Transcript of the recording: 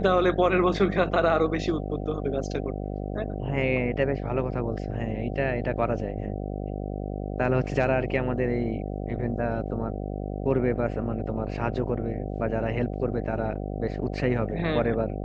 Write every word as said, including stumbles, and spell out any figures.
তাহলে পরের বছর গা- তারা আরো বেশি উদ্বুদ্ধ হবে কাজটা করতে, তাই না? হ্যাঁ, এটা বেশ ভালো কথা বলছো। হ্যাঁ, এটা এটা করা যায়। হ্যাঁ, তাহলে হচ্ছে যারা আর কি আমাদের এই ইভেন্টটা তোমার করবে বা মানে তোমার সাহায্য করবে বা যারা হেল্প করবে তারা বেশ উৎসাহী হবে হ্যাঁ পরের হ্যাঁ বার